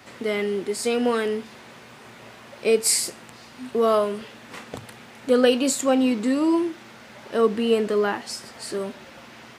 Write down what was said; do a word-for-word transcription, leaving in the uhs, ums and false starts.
Then the same one, it's, well, the latest one you do, it'll be in the last. So